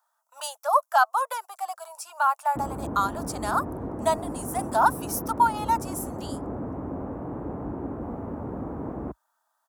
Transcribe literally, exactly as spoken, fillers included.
మీతో కప్బోర్డ్ ఎంపికల గురించి మాట్లాడాలనే ఆలోచన నన్ను నిజంగా విస్తుపోయేలా చేసింది.